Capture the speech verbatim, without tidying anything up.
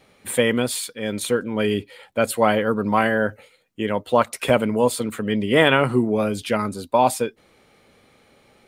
famous, and certainly that's why Urban Meyer, you know, plucked Kevin Wilson from Indiana, who was Johns' boss at